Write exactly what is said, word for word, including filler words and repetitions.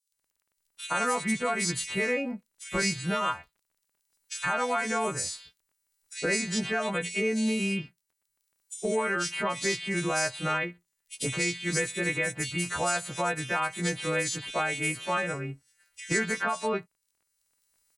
I don't know if you thought he was kidding, but he's not. How do I know this? Ladies and gentlemen, in the order Trump issued last night, in case you missed it again, to declassify the documents related to Spygate, finally, here's a couple of